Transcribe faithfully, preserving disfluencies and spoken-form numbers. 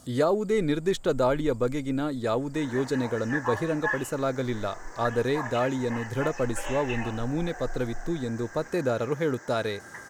ಯಾವುದೇ ನಿರ್ದಿಷ್ಟ ದಾಳಿಯ ಬಗೆಗಿನ ಯಾವುದೇ ಯೋಜನೆಗಳನ್ನು ಬಹಿರಂಗಪಡಿಸಲಾಗಲಿಲ್ಲ, ಆದರೆ ದಾಳಿಯನ್ನು ದೃಢಪಡಿಸುವ ಒಂದು ನಮೂನೆ ಪತ್ರವಿತ್ತು ಎಂದು ಪತ್ತೆದಾರರು ಹೇಳುತ್ತಾರೆ.